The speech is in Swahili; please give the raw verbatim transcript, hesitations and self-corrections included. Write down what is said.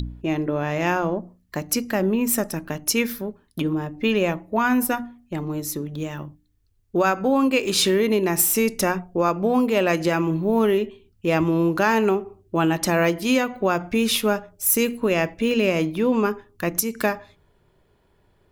ya ndoa yao katika misa takatifu Jumapili ya kwanza ya mwezi ujao. Wabunge ishirini na sita wa Bunge la Jamhuri ya Muungano wanatarajia kuapishwa siku ya pili ya juma katika